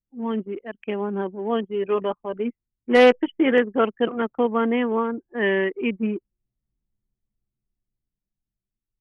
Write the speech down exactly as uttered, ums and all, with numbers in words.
وانجي أركيوان هابو وانجي رولا خالص لا پشتی رزگار کرنا کوبانه وان ایدی